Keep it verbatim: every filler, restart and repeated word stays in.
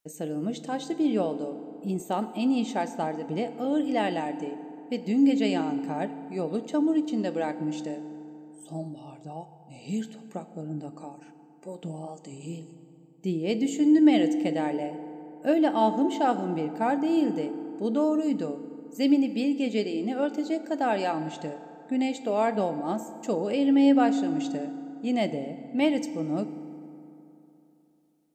sarılmış taşlı bir yoldu. İnsan en iyi şartlarda bile ağır ilerlerdi ve dün gece yağan kar yolu çamur içinde bırakmıştı. Sonbaharda nehir topraklarında kar, bu doğal değil, diye düşündü Merritt kederle. Öyle ahım şahım bir kar değildi, bu doğruydu. Zemini bir geceliğini örtecek kadar yağmıştı. Güneş doğar doğmaz çoğu erimeye başlamıştı. Yine de Merritt bunu